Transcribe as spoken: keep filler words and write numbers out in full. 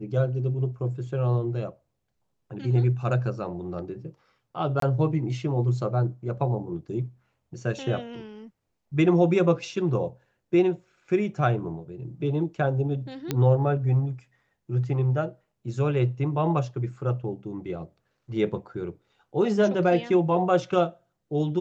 Gel dedi bunu profesyonel alanda yap. Hani bir nevi para kazan bundan dedi. Abi ben hobim işim olursa ben yapamam bunu deyip mesela şey yaptım. Hmm. Benim hobiye bakışım da o. Benim free time'ım o benim. Benim kendimi hı hı. normal günlük rutinimden izole ettiğim bambaşka bir Fırat olduğum bir an diye bakıyorum. O yüzden Çok de belki iyi. o bambaşka olduğum